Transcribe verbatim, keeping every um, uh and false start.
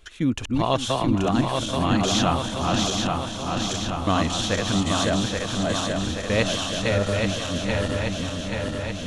you to pass through life myself, myself, myself, myself, best, best, best, best.